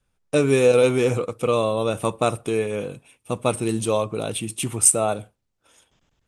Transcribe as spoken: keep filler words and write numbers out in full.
È vero, è vero, però vabbè, fa parte, fa parte del gioco, dai, ci, ci può stare.